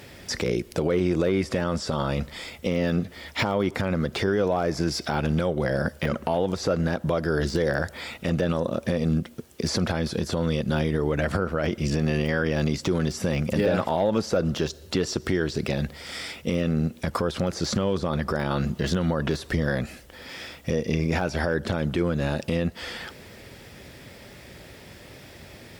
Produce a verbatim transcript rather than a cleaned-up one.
The way he lays down sign and how he kind of materializes out of nowhere, and all of a sudden that bugger is there, and then and sometimes it's only at night or whatever, right? He's in an area and he's doing his thing, and yeah. then all of a sudden just disappears again. And of course, once the snow's on the ground, there's no more disappearing. He has a hard time doing that. And